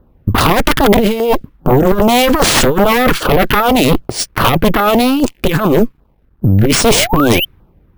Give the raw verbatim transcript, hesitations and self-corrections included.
भाटकगृहे पूर्वमेव सोलार् फलकानि स्थापितानि इत्यहं विशिष्मि।